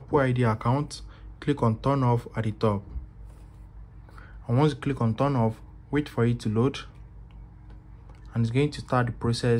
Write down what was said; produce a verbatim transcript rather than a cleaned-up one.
Apple I D account, click on turn off at the top. And once you click on turn off, wait for it to load, and it's going to start the process